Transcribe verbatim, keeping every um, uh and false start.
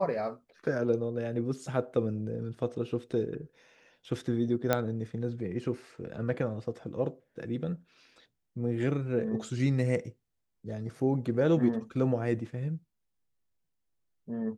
حوار يا عم. فعلا والله. يعني بص، حتى من من فترة شفت شفت فيديو كده عن ان في ناس بيعيشوا في اماكن على سطح الارض تقريبا من غير مم. اكسجين نهائي، يعني فوق الجبال مم. وبيتأقلموا عادي، فاهم؟ مم.